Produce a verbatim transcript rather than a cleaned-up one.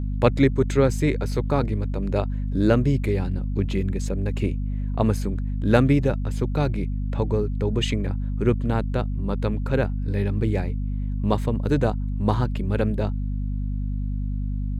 ꯄꯇꯂꯤꯄꯨꯇ꯭ꯔ ꯑꯁꯤ ꯑꯁꯣꯀꯥꯒꯤ ꯃꯇꯝꯗ ꯂꯝꯕꯤ ꯀꯌꯥꯅ ꯎꯖꯖꯦꯟꯒ ꯁꯝꯅꯈꯤ ꯑꯃꯁꯨꯡ ꯂꯝꯕꯤꯗ ꯑꯁꯣꯀꯥꯒꯤ ꯊꯧꯒꯜ ꯇꯧꯕꯁꯤꯡꯅ ꯔꯨꯞꯅꯥꯊꯇ ꯃꯇꯝ ꯈꯔ ꯂꯩꯔꯝꯕ ꯌꯥꯏ, ꯃꯐꯝ ꯑꯗꯨꯗ ꯃꯍꯥꯛꯀꯤ ꯃꯔꯝꯗ